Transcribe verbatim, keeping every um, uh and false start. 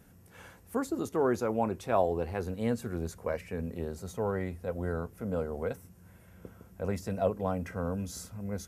The first of the stories I want to tell that has an answer to this question is the story that we're familiar with, at least in outline terms. I'm going to